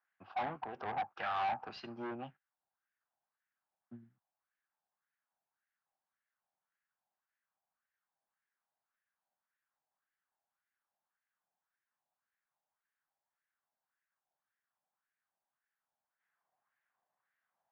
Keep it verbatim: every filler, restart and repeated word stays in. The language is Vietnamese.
Tháng của tuổi học trò, tuổi sinh viên ấy. Ừm.